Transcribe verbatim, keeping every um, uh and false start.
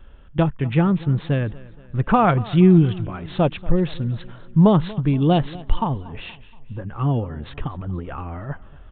Doctor Johnson said, "The cards used by such persons must be less polished than ours commonly are."